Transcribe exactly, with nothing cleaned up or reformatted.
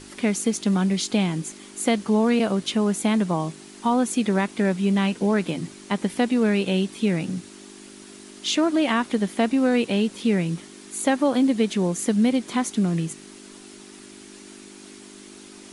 healthcare system understands, said Gloria Ochoa Sandoval, Policy Director of Unite Oregon, at the February eighth hearing. Shortly after the February eighth hearing, several individuals submitted testimonies